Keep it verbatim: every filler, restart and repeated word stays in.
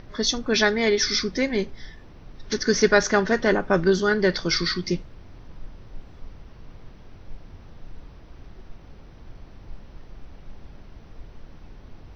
l'impression que jamais elle est chouchoutée, mais peut-être que c'est parce qu'en fait elle n'a pas besoin d'être chouchoutée.